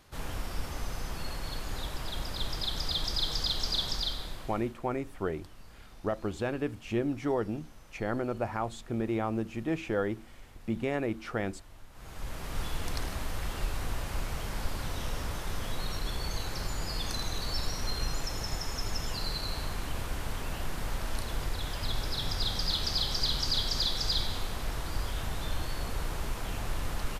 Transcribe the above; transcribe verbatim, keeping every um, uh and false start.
twenty twenty-three, Representative Jim Jordan, Chairman of the House Committee on the Judiciary, began a trans